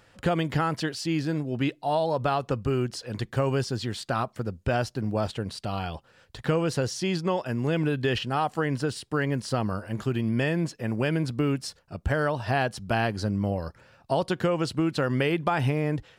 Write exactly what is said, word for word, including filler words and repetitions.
Upcoming concert season will be all about the boots, and Tecovas is your stop for the best in Western style. Tecovas has seasonal and limited edition offerings this spring and summer, including men's and women's boots, apparel, hats, bags, and more. All Tecovas boots are made by hand,